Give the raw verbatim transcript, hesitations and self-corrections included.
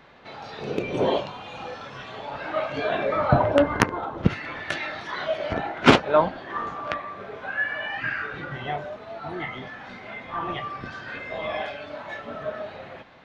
Hello. Nhảy không? Không nhảy. Không nhảy.